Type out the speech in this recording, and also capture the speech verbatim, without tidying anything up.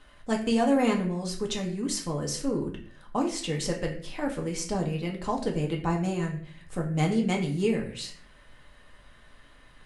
Like the other animals which are useful as food, oysters have been carefully studied and cultivated by man for many, many years.